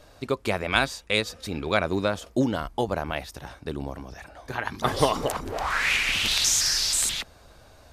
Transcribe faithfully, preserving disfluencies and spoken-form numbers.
Digo que además es, sin lugar a dudas, una obra maestra del humor moderno. ¡Caramba!